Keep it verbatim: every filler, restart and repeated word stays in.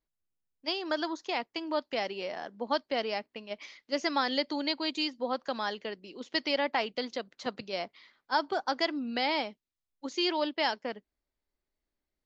नहीं मतलब उसकी एक्टिंग बहुत प्यारी है यार, बहुत प्यारी एक्टिंग है। जैसे मान ले तूने कोई चीज बहुत कमाल कर दी, उस पे तेरा टाइटल छप छप गया है। अब अगर मैं उसी रोल पे आकर,